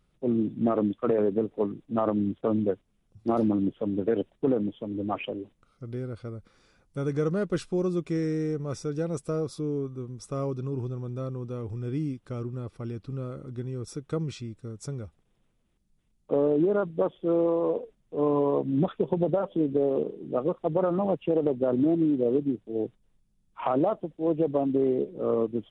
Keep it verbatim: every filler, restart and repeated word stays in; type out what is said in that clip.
نرم کړی بالکل نرم موسم دی نارمل موسم دی ډېر ښکلی موسم دی ماشاءالله ډېره ښه ده. دا د ګرمۍ په شپو ورځو کې ماستر جان ستاسو ستاسو د نور هنرمندانو د هنري کارونه فعالیتونه غني او څه کم شي څنګه یاره بس مخکې خو به داسې د هغه خبره نه وه چې د ګرمۍ د ودی خو حالات په وجه باندې د